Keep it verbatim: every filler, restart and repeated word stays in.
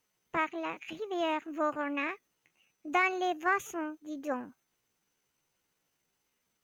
par la rivière Vorona dans les Vassons du Don.